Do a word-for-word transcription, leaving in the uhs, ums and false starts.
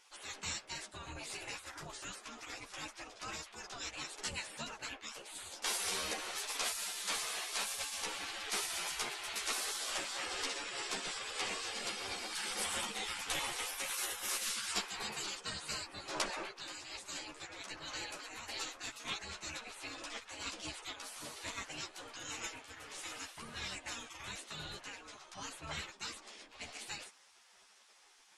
Estrategias como misiles rusos contra infraestructuras portuarias en el sur del país.